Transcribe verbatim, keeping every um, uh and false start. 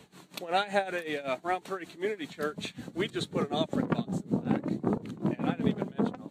when I had a uh, Round Prairie Community Church, we just put an offering box in the back, and I didn't even mention